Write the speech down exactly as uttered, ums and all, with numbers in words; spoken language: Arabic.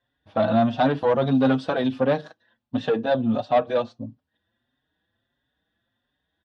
فأنا مش عارف هو الراجل ده لو سرق الفراخ مش هيديها بالأسعار دي أصلا.